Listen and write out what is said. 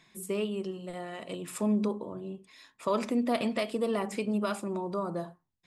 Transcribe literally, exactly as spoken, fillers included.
ازاي ال- الفندق وال- فقلت انت انت اكيد اللي هتفيدني بقى في الموضوع ده.